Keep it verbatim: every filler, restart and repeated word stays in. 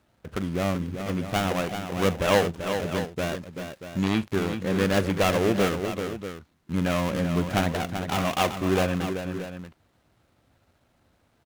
pretty young, and he kind of like rebelled against that nature. And then as he got older, you know, and we kind of got, I don't know, outgrew that image.